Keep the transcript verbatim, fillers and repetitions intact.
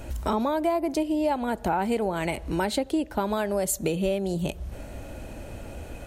އަމާގައިގެ ޖެހިއްޔާ މާ ތާހިރުވާނެ މަށަކީ ކަމާ ނުވެސް ބެހޭ މީހެއް